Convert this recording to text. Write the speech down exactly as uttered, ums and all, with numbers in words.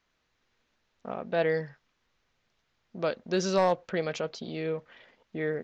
uh, better. But this is all pretty much up to you. You're